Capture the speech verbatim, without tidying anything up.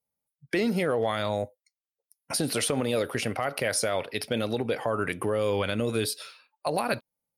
been here a while, since there's so many other Christian podcasts out, it's been a little bit harder to grow. And I know there's a lot of